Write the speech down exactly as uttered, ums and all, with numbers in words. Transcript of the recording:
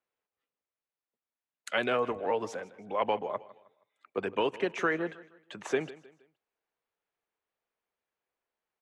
I know the world is ending, blah, blah, blah. But they both get traded to the same